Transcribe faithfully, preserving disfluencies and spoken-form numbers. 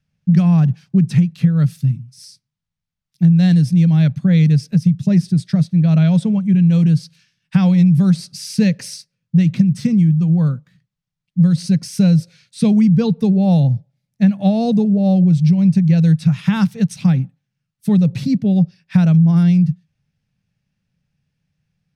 God would take care of things. And then as Nehemiah prayed, as, as he placed his trust in God, I also want you to notice how in verse six, they continued the work. Verse six says, so we built the wall, and all the wall was joined together to half its height, for the people had a mind